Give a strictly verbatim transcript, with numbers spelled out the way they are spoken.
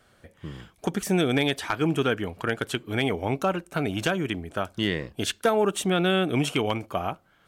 음. 코픽스는 은행의 자금 조달 비용, 그러니까 즉 은행의 원가를 뜻하는 이자율입니다. 예. 식당으로 치면은 음식의 원가,